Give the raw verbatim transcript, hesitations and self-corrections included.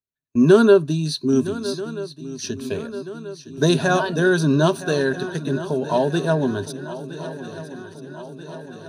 None of these movies none of, none of these should fail. None of they have there is enough there to pick and pull all the elements.